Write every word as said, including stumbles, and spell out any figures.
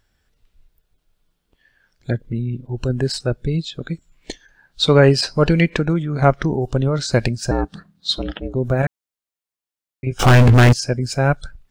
Let me open this web page. Okay, so guys, what you need to do, you have to open your settings app. So let me go back. We find my settings app.